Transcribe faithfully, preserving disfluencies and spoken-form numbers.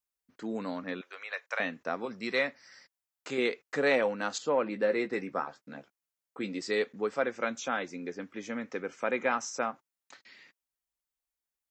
duemilaventuno, nel duemilatrenta, vuol dire che crea una solida rete di partner. Quindi se vuoi fare franchising semplicemente per fare cassa,